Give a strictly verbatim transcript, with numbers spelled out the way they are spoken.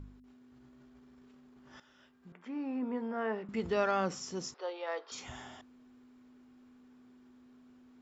Где именно, пидорас, состоять?